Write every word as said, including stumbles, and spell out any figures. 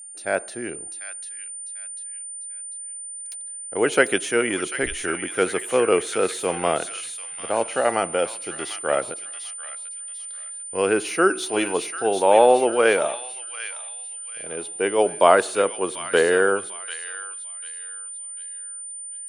Tattoo. I wish I could show you the picture because a photo says so much, but I'll try my best to describe it. Well, his shirt sleeve was pulled all the way up, and his big old bicep was bare.